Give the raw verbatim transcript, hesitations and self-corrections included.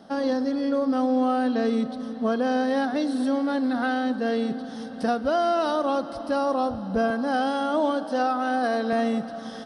لا يذل من واليت ولا يعز من عاديت تباركت ربنا وتعاليت.